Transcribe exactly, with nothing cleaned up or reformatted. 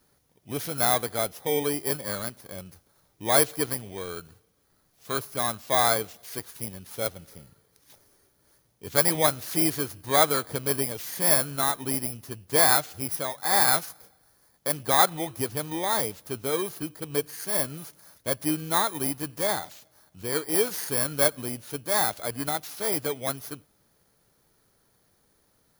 Listen now to God's holy, inerrant, and life-giving word, First John five, sixteen and seventeen. If anyone sees his brother committing a sin not leading to death, he shall ask, and God will give him life. To those who commit sins that do not lead to death, there is sin that leads to death. I do not say that one should